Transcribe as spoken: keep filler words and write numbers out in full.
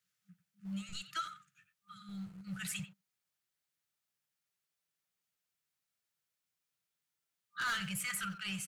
¿Niñito o mujercita? Ah, que sea sorpresa.